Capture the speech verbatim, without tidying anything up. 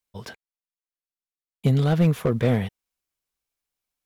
In loving forbearance,